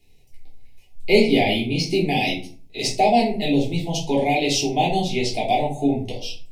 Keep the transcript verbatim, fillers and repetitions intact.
Ella y Misty Knight estaban en los mismos corrales humanos y escaparon juntos.